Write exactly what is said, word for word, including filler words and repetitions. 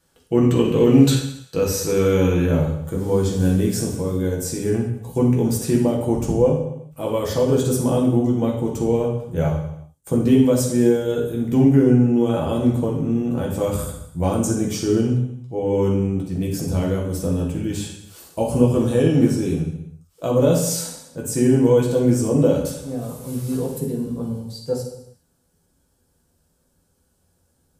und, und, und. Das äh, ja, können wir euch in der nächsten Folge erzählen, rund ums Thema KOTOR. Aber schaut euch das mal an, googelt mal KOTOR. Ja, von dem, was wir im Dunkeln nur erahnen konnten, einfach wahnsinnig schön. Und die nächsten Tage haben wir es dann natürlich auch noch im Hellen gesehen. Aber das erzählen wir euch dann gesondert. Ja, und wie oft wir den und das